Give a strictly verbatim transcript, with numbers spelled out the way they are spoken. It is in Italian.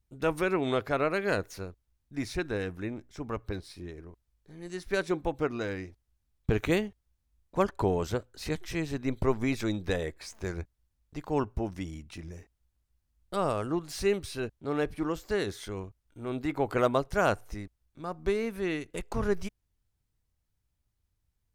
Davvero una cara ragazza, disse Devlin soprappensiero. Mi dispiace un po' per lei. Perché? Qualcosa si accese d'improvviso in Dexter, di colpo vigile. Ah, Lud Sims non è più lo stesso. Non dico che la maltratti, ma beve e corre di...